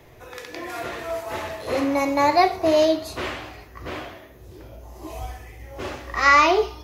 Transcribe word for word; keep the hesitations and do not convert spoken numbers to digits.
In another page, I